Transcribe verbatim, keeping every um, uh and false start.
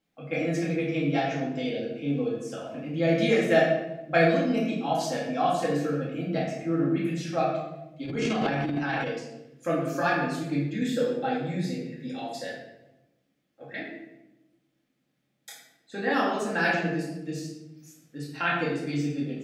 Okay, and it's going to contain the actual data, the payload itself. And, and the idea is that by looking at the offset, the offset is sort of an index. If you were to reconstruct the original I P packet from the fragments, you can do so by using the offset. Okay? So now let's imagine that this, this, this packet has basically been